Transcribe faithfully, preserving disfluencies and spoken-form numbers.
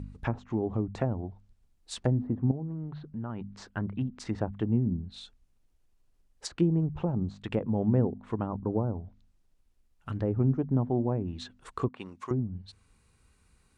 pastoral hotel, spends his mornings, nights, and eats his afternoons, scheming plans to get more milk from out the well, and a hundred novel ways of cooking prunes.